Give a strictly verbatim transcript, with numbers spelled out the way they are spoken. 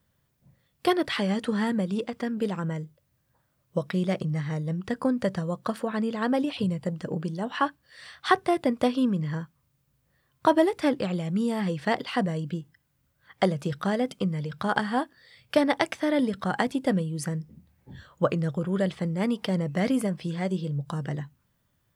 كانت حياتها مليئة بالعمل، وقيل إنها لم تكن تتوقف عن العمل حين تبدأ باللوحة حتى تنتهي منها. قابلتها الإعلامية هيفاء الحبايبي التي قالت إن لقاءها كان أكثر اللقاءات تميزاً، وإن غرور الفنان كان بارزاً في هذه المقابلة.